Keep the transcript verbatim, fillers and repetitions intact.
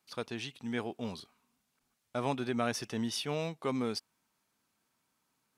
stratégique numéro onze. Avant de démarrer cette émission, comme